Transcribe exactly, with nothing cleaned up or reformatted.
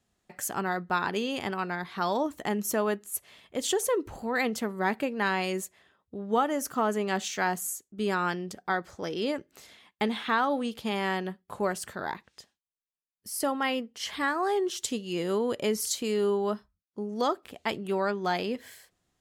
on our body and on our health. And so it's it's just important to recognize what is causing us stress beyond our plate and how we can course correct. So my challenge to you is to look at your life